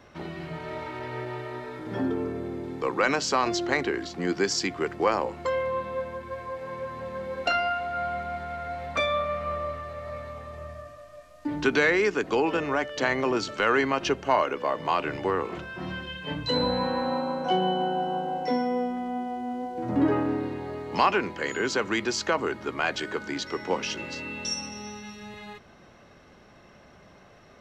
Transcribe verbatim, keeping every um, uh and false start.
The Renaissance painters knew this secret well. Today, the golden rectangle is very much a part of our modern world. Modern painters have rediscovered the magic of these proportions.